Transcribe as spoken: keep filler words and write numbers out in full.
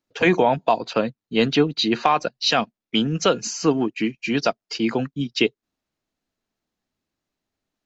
推广保存、研究及发展向民政事务局局长提供意见